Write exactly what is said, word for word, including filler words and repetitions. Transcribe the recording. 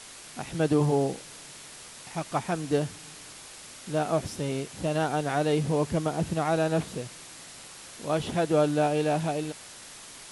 أحمده حق حمده لا أحصي ثناء عليه وكما أثنى على نفسه، وأشهد أن لا إله إلا